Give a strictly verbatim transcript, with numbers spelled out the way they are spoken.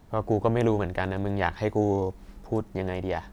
ก็กูก็ไม่รู้เหมือนกันนะมึงอยากให้กูพูดยังไงดีอะ